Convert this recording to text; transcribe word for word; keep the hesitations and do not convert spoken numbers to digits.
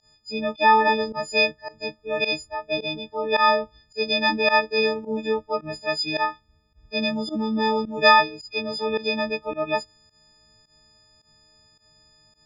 sino que ahora los más cerca de Floresta, Belén y Poblado se llenan de arte y orgullo por nuestra ciudad. Tenemos unos nuevos murales que no solo llenan de color las